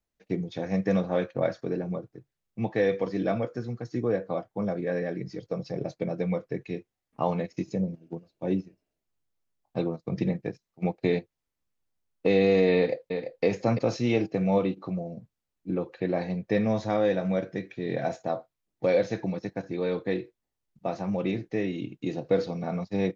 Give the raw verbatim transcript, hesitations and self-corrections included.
que mucha gente no sabe qué va después de la muerte. Como que de por sí la muerte es un castigo de acabar con la vida de alguien, ¿cierto? No sé, las penas de muerte que aún existen en algunos países, algunos continentes. Como que eh, eh, es tanto así el temor y como lo que la gente no sabe de la muerte que hasta puede verse como ese castigo de, ok, vas a morirte y, y esa persona, no sé,